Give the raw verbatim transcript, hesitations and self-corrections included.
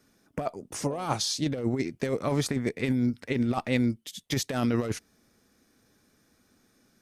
But for us, you know, we there obviously in in in just down the road